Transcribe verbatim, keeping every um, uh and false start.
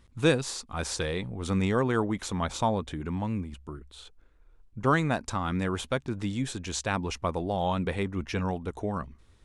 This, I say, was in the earlier weeks of my solitude among these brutes. During that time they respected the usage established by the law and behaved with general decorum.